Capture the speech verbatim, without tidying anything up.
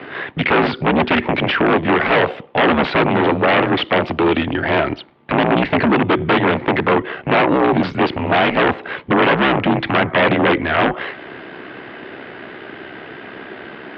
Because when you're taking control of your health, all of a sudden there's a lot of responsibility in your hands. And then when you think a little bit bigger and think about, not only is this my health, but whatever I'm doing to my body right now,